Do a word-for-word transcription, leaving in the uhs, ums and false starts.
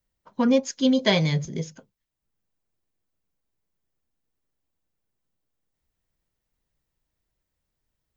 骨付きみたいなやつですか？